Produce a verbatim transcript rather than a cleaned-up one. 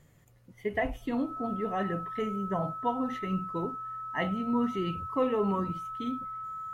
Cette action conduira le président Porochenko à limoger Kolomoïski